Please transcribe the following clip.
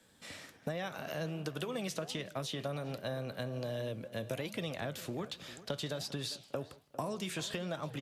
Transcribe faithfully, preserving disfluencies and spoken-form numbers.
Nou ja, en de bedoeling is dat je, als je dan een, een, een, een berekening uitvoert, dat je dat dus op al die verschillende amplitudes